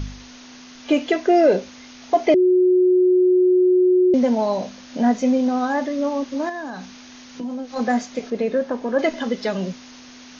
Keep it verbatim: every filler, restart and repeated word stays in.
結局、ホテルでも馴染みのあるようなものを出してくれるところで食べちゃうんです。